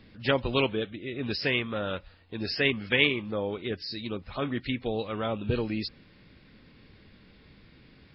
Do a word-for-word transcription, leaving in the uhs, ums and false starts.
jump a little bit in the same uh, in the same vein, though. It's, you know, hungry people around the Middle East